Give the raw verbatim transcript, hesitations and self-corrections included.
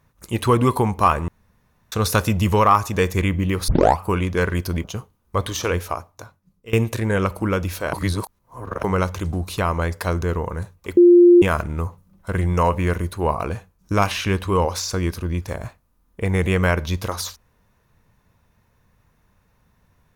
I tuoi due compagni sono stati divorati dai terribili ostacoli del rito di Gio, ma tu ce l'hai fatta. Entri nella culla di ferro, come la tribù chiama il calderone, e ogni anno rinnovi il rituale, lasci le tue ossa dietro di te e ne riemergi trasformato.